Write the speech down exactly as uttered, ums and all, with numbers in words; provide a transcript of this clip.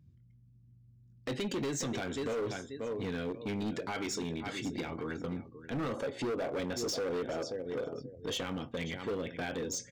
I think it is sometimes it is both. Sometimes both. You know, you need to, obviously you need to feed the algorithm. I don't know if I feel that way necessarily about the, the Xiaoma thing. I feel like that is